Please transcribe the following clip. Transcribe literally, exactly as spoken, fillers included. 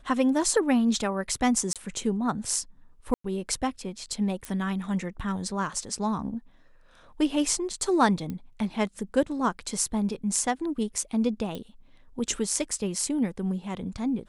Having thus arranged our expenses for two months, for we expected to make the nine hundred pounds last as long, we hastened to London and had the good luck to spend it in seven weeks and a day, which was six days sooner than we had intended.